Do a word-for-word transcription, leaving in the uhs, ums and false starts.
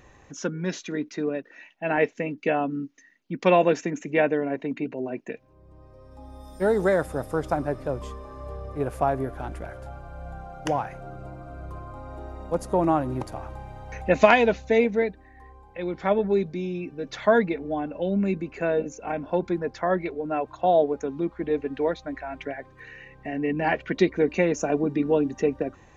some mystery to it. And I think um, you put all those things together, and I think people liked it. Very rare for a first-time head coach to get a five-year contract. Why? What's going on in Utah? If I had a favorite, it would probably be the Target one, only because I'm hoping that Target will now call with a lucrative endorsement contract. And in that particular case, I would be willing to take that